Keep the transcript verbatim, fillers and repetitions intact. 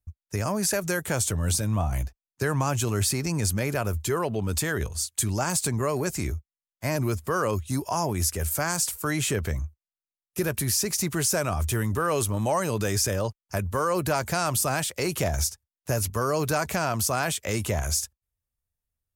they always have their customers in mind. Their modular seating is made out of durable materials to last and grow with you. And with Burrow, you always get fast, free shipping. Get up to sixty percent off during Burrow's Memorial Day sale at burrow.com slash ACAST. That's burrow.com slash ACAST.